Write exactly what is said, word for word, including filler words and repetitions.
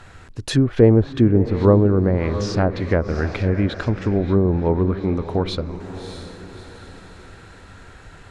The two famous students of Roman remains sat together in Kennedy's comfortable room overlooking the Corso.